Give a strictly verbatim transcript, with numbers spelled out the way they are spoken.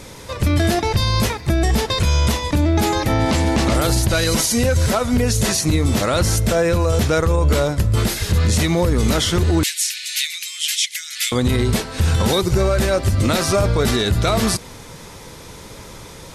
Растаял снег, а вместе с ним растаяла дорога. Зимою наши улицы немножечко ровней. Вот говорят, на западе там...